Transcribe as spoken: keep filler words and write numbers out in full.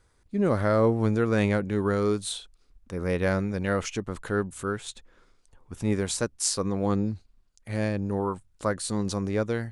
You know how, when they're laying out new roads, they lay down the narrow strip of curb first, with neither sets on the one hand nor flagstones on the other,